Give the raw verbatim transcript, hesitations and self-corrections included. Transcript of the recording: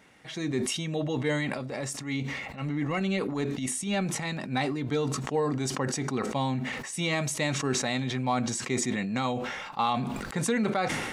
Actually the T-Mobile variant of the S three, and I'm going to be running it with the C M ten nightly build for this particular phone. C M stands for Cyanogen Mod, just in case you didn't know. Um, considering the fact